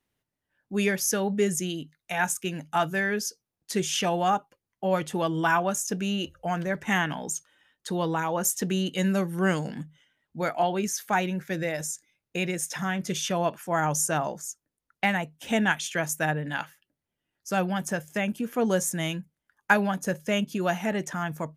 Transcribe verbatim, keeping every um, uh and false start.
We are so busy asking others to show up or to allow us to be on their panels, to allow us to be in the room. We're always fighting for this. It is time to show up for ourselves. And I cannot stress that enough. So I want to thank you for listening. I want to thank you ahead of time for